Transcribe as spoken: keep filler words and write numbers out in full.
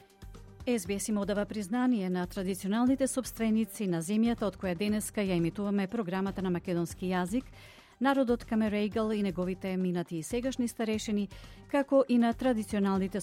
Ес Би Ес им одава признание на традиционалните сопственици на земјата од која денеска ја емитуваме програмата на македонски јазик, народот Камерегал и неговите минати и сегашни старешини, како и на традиционалните